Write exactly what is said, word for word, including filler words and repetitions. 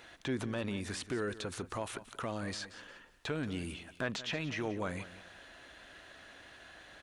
To the many the Spirit of the prophet cries, "Turn ye, and change your way."